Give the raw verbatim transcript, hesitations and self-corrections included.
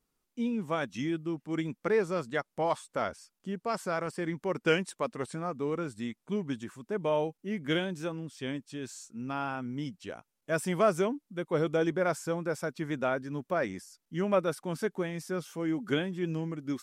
invadido por empresas de apostas, que passaram a ser importantes patrocinadoras de clubes de futebol e grandes anunciantes na mídia. Essa invasão decorreu da liberação dessa atividade no país, e uma das consequências foi o grande número dos